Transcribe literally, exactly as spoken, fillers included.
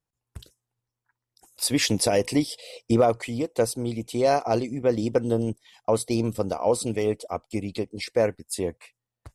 Zwischenzeitlich evakuiert das Militär alle Überlebenden aus dem von der Außenwelt abgeriegelten Sperrbezirk.